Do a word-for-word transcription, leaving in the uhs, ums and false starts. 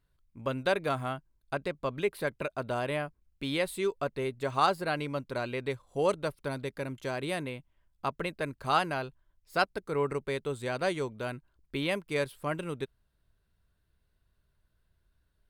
ਬੰਦਰਗਾਹਾਂ ਅਤੇ public sector ਅਦਾਰਿਆਂ, PSU ਅਤੇ ਜਹਾਜ਼ਰਾਨੀ ਮੰਤਰਾਲੇ ਦੇ ਹੋਰ ਦਫ਼ਤਰਾਂ ਦੇ ਕਰਮਚਾਰੀਆਂ ਨੇ ਆਪਣੀ ਤਨਖ਼ਾਹ ਨਾਲ ਸੱਤ ਕਰੋੜ ਰੁਪਏ ਤੋਂ ਜ਼ਿਆਦਾ ਯੋਗਦਾਨ ਪੀਐੱਮ ਕੇਅਰਸ ਫੰਡ ਨੂੰ ਦਿੱਤਾ।